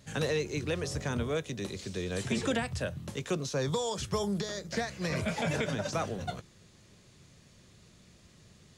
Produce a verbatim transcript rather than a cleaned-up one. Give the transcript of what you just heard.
And it, it limits the kind of work he, do, he could do, you know. He's a good actor. He couldn't say, Vorsprung, Dirk, check me. That one.